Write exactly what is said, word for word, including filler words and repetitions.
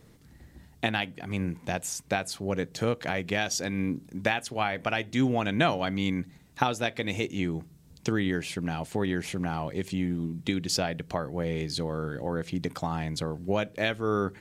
And I, I mean, that's that's what it took, I guess. And that's why, but I do want to know, I mean, how's that going to hit you three years from now, four years from now, if you do decide to part ways or, or if he declines or whatever